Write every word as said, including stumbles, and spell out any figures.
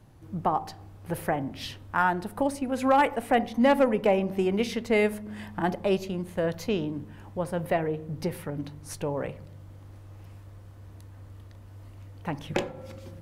but the French. And of course he was right, the French never regained the initiative, and eighteen thirteen was a very different story. Thank you.